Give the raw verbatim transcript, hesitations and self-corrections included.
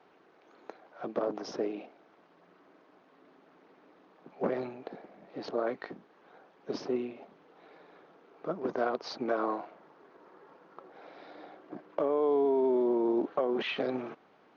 above the sea. Wind is like the sea, but without smell. Oh, ocean,